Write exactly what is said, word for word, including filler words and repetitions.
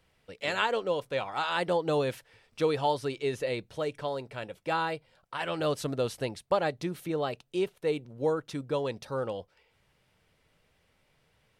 And I don't know if they are. I don't know if Joey Halzle is a play-calling kind of guy. I don't know some of those things. But I do feel like if they were to go internal,